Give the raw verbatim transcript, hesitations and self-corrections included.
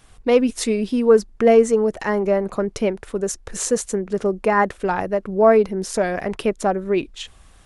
Maybe, too, he was blazing with anger and contempt for this persistent little gadfly that worried him so and kept out of reach.